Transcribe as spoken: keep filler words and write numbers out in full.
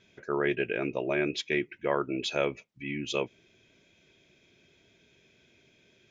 decorated, and the landscaped gardens have views of